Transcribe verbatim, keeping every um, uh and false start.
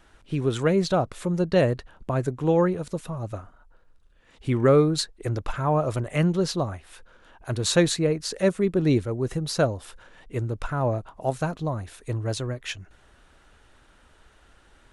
He was raised up from the dead by the glory of the Father. He rose in the power of an endless life and associates every believer with himself in the power of that life in resurrection.